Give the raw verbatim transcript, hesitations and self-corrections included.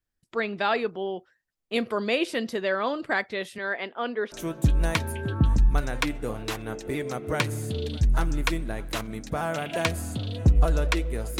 bring valuable information to their own practitioner and understand. Tonight, man, I did done and I pay my price. I'm living like I'm in paradise. All of the girls